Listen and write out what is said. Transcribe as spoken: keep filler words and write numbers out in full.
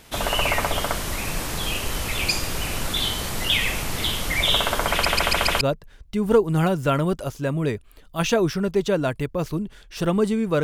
तीव्र उन्हाळा जाणवत असल्यामुळे अशा उष्णतेच्या लाटेपासून श्रमजीवी वर्गाला